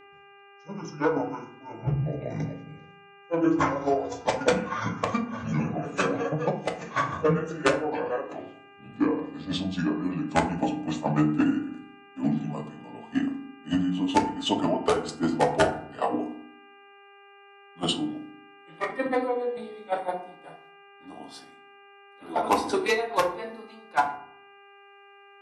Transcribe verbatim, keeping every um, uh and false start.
¿Sabes si ya no ves ¿Sabes si ya no ¿Sabes si ya no barato? Ya, ese es un cigarrillo electrónico supuestamente de última tecnología. Eso, eso, eso que bota este es vapor de agua. No es humo. ¿Y por qué me lo de mi gargantita? No sé. Como si estuviera golpeando un inca.